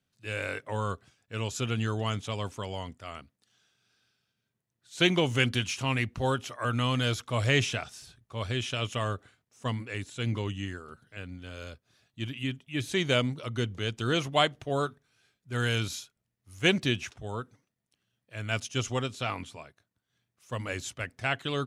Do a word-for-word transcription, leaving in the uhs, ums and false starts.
uh, or it'll sit in your wine cellar for a long time. Single vintage Tawny ports are known as Cojachas. Cojachas are from a single year, and uh, you, you you see them a good bit. There is white port, there is vintage port, and that's just what it sounds like. From a spectacular